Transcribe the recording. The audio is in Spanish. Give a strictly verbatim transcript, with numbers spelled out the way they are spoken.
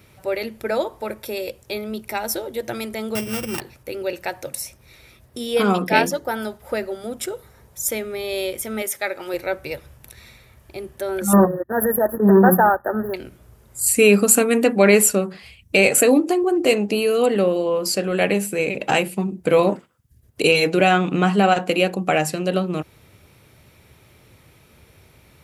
por el Pro, porque en mi caso yo también tengo el normal, tengo el catorce. Y en ah, mi okay. caso, cuando juego mucho, se me, se me descarga muy rápido. Entonces, oh. no sé si a ti te pasaba también. Sí, justamente por eso. Eh, según tengo entendido, los celulares de iPhone Pro eh, duran más la batería a comparación de los normales.